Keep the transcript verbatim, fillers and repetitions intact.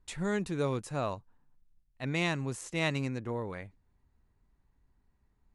turned to the hotel. A man was standing in the doorway.